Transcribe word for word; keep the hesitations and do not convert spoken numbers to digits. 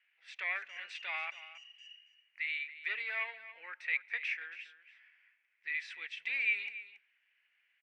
start and stop the video or take pictures. The switch D